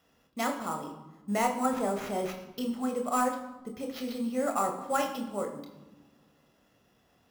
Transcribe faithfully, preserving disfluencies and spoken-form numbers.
Now, Polly, Mademoiselle says, in point of art, the pictures in here are quite important.